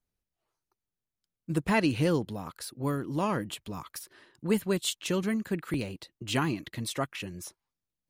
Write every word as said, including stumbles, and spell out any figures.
The Paddy Hill blocks were large blocks with which children could create giant constructions.